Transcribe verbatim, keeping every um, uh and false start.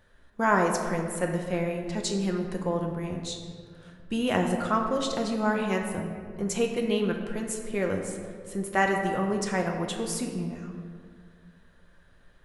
"Rise, Prince," said the fairy, touching him with the golden branch. "Be as accomplished as you are handsome, and take the name of Prince Peerless, since that is the only title which will suit you now."